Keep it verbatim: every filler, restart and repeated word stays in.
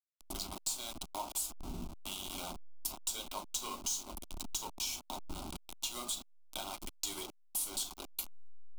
forty percent of the uh, turned on touch, so I can touch on the H U Os, and I can do it first click